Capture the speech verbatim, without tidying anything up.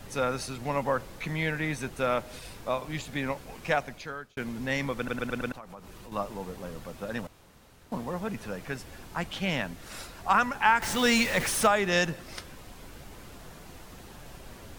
Uh, this is one of our communities that uh, uh, used to be a Catholic church, and the name of it, I'll talk about a, lot, a little bit later, but uh, anyway, I want to wear a hoodie today because I can. I'm actually excited